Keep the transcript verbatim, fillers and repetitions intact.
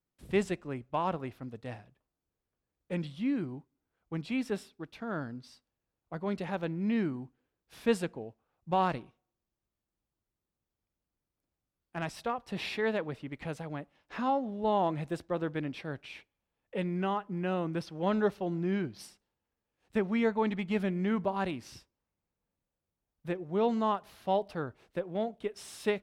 physically, bodily from the dead. And you, when Jesus returns, are going to have a new physical body. And I stopped to share that with you because I went, how long had this brother been in church and not known this wonderful news that we are going to be given new bodies that will not falter, that won't get sick